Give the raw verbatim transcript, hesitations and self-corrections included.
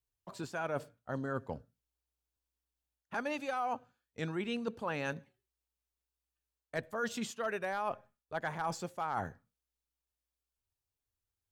walks us out of our miracle. How many of y'all, in reading the plan, at first you started out like a house of fire?